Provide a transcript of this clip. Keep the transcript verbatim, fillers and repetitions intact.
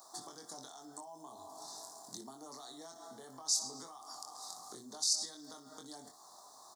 kepada keadaan normal, di mana rakyat bebas bergerak, perindustrian dan perniagaan